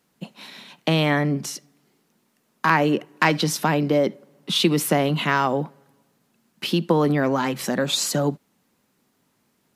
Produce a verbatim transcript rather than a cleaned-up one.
And I I just find it, she was saying how people in your life that are so